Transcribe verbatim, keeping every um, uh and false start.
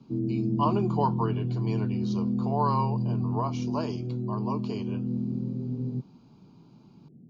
The unincorporated communities of Coro and Rush Lake are located